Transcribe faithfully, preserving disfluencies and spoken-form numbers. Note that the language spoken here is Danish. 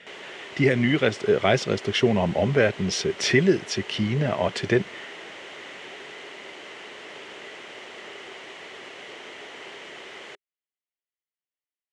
De her nye rejserestriktioner om omverdenens tillid til Kina og til den